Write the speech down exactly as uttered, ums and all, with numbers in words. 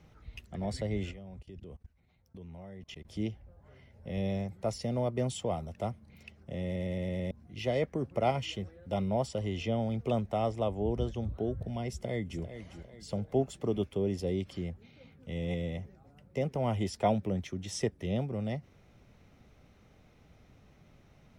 A nossa região aqui do, do norte aqui é, tá sendo abençoada, tá? É, já é por praxe da nossa região implantar as lavouras um pouco mais tardio. São poucos produtores aí que é, tentam arriscar um plantio de setembro, né?